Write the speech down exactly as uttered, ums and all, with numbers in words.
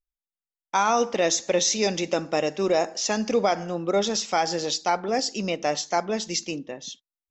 A altres pressions i temperatura s'han trobat nombroses fases estables i metaestables distintes.